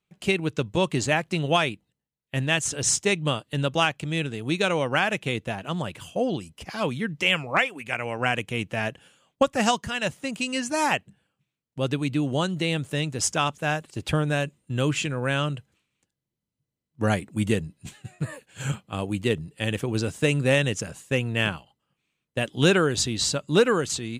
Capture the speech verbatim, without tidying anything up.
kid with the book is acting white, and that's a stigma in the black community. We got to eradicate that. I'm like, holy cow, you're damn right we got to eradicate that. What the hell kind of thinking is that? Well, did we do one damn thing to stop that, to turn that notion around? Right, we didn't. uh, we didn't. And if it was a thing then, it's a thing now. That literacy, literacy